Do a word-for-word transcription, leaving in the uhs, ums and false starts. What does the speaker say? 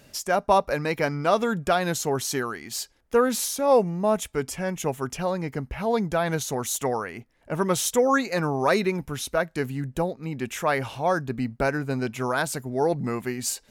step up and make another dinosaur series. There is so much potential for telling a compelling dinosaur story. And from a story and writing perspective, you don't need to try hard to be better than the Jurassic World movies.